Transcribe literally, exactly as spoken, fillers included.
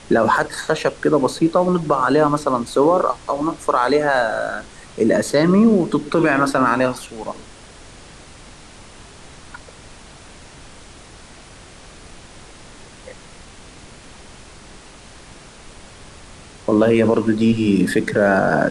لوحات خشب كده بسيطة، ونطبع عليها مثلا صور أو نحفر عليها الأسامي وتطبع مثلا عليها صورة. والله هي برضو دي فكرة